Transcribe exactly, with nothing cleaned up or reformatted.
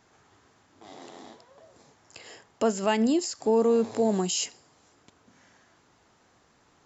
позвони в скорую помощь